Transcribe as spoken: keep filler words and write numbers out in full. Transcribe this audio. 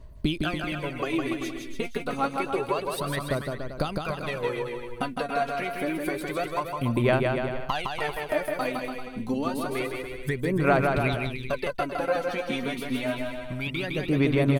P I B Mumbai ਵਿੱਚ ਇੱਕ ਦਹਾਕੇ ਤੋਂ ਵੱਧ ਸਮੇਂ ਤੱਕ ਕੰਮ ਕਰਦੇ ਹੋਏ ਅੰਤਰਰਾਸ਼ਟਰੀ film festival of India I F F I Goa ਸਮੇਤ ਵਿਭਿੰਨ ਰਾਸ਼ਟਰੀ ਅਤੇ ਅੰਤਰਰਾਸ਼ਟਰੀ ਇਵੈਂਟਸ ਦੀਆਂ ਮੀਡੀਆ ਗਤੀਵਿਧੀਆਂ ਨੂੰ